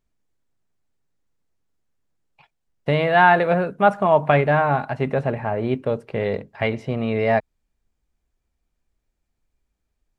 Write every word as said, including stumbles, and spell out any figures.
Sí, dale, pues es más como para ir a, a sitios alejaditos que ahí sin idea.